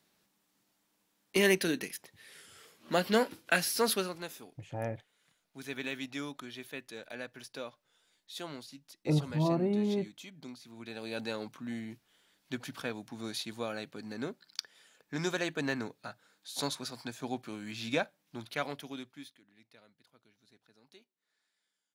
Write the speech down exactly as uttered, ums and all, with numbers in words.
et un lecteur de texte. Maintenant, à cent soixante-neuf euros. Vous avez la vidéo que j'ai faite à l'Apple Store sur mon site et sur ma chaîne de chez YouTube. Donc si vous voulez la regarder en plus, de plus près, vous pouvez aussi voir l'iPod Nano. Le nouvel iPod Nano a cent soixante-neuf euros pour huit giga, donc quarante euros de plus que le lecteur M P trois que je vous ai présenté.